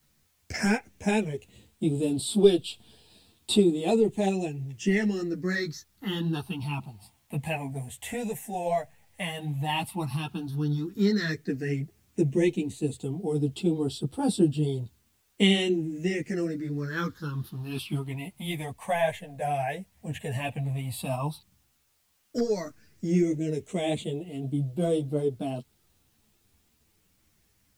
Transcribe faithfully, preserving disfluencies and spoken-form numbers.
pa panic, you then switch to the other pedal and jam on the brakes, and nothing happens. The pedal goes to the floor, and that's what happens when you inactivate the braking system or the tumor suppressor gene. And there can only be one outcome from this. You're going to either crash and die, which can happen to these cells, or you're going to crash and, and be very, very bad.